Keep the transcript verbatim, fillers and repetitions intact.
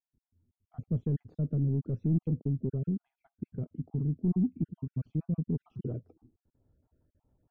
Especialitzat en educació intercultural, didàctica i currículum i formació del professorat.